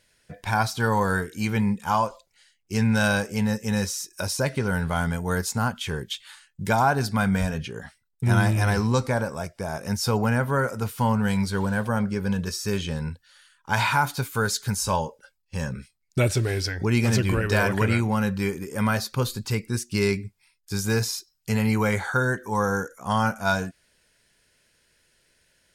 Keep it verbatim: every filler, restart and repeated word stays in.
pastor or even out in the in a, in a, a secular environment where it's not church. God is my manager. And mm. I and I look at it like that. And so whenever the phone rings or whenever I'm given a decision, I have to first consult him. That's amazing. What are you going to do, Dad? What do you want to do? Am I supposed to take this gig? Does this in any way hurt or on uh